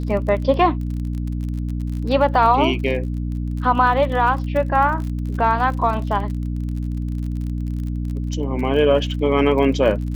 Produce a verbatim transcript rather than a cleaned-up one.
के ऊपर, ठीक है। ये बताओ, ठीक है। हमारे राष्ट्र का गाना कौन सा है? अच्छा, हमारे राष्ट्र का गाना कौन सा है?